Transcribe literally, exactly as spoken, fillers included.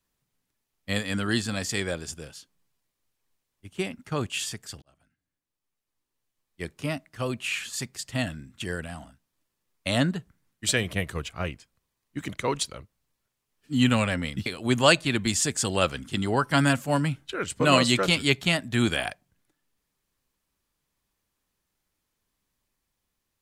And, and the reason I say that is this. You can't coach six eleven. You can't coach six ten, Jared Allen. And? You're saying you can't coach height. You can coach them. You know what I mean. We'd like you to be six eleven. Can you work on that for me? Sure. Just put no, you can't. You can't do that.